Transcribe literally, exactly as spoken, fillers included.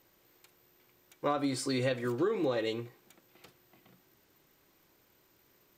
Obviously you have your room lighting.